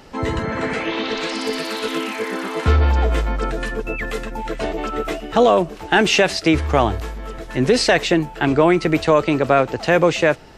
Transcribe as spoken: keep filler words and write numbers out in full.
Hello, I'm Chef Steve Krellin. In this section, I'm going to be talking about the TurboChef